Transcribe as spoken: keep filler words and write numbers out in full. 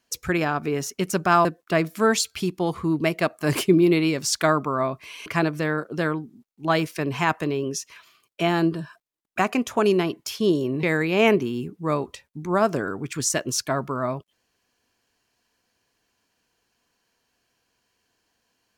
It's pretty obvious. It's about diverse people who make up the community of Scarborough, kind of their their life and happenings. And back in twenty nineteen, Barry Andy wrote Brother, which was set in Scarborough.